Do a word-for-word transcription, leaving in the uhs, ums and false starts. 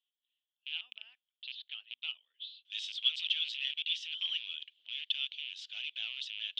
Now back to Scotty Bowers. This is Wenzel Jones and Abby Dees in Hollywood. We're talking with Scotty Bowers and Matt